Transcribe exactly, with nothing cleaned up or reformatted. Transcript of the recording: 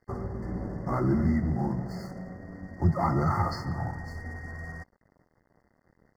Alle lieben uns und alle hassen uns.